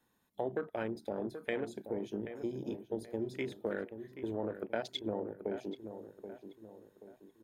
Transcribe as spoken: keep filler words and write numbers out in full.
Albert Einstein's famous equation E equals mc squared is one of the best known equations.